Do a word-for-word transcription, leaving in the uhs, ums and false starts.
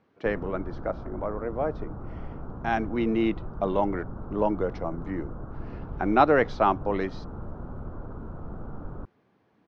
table and discussing about revising. And we need a longer, longer term view. Another example is